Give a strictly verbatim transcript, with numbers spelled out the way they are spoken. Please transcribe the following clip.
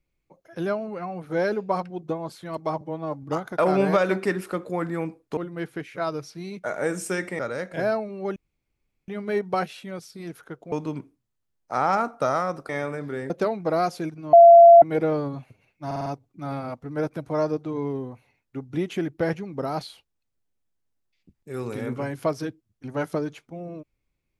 Ele é um, é um velho barbudão, assim, uma barbona branca, É um velho que careca, ele fica com o olhinho todo. olho meio fechado, assim. Eu sei quem é É careca. um olhinho meio baixinho, assim, ele fica com Todo. Ah, tá, do quem eu lembrei. até um braço. Ele na primeira, na, na primeira temporada do, do Bleach, ele perde um braço. Eu Que ele vai lembro. fazer, ele vai fazer tipo um